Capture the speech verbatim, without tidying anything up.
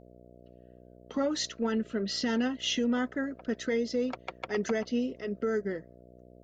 Prost won from Senna, Schumacher, Patrese, Andretti and Berger.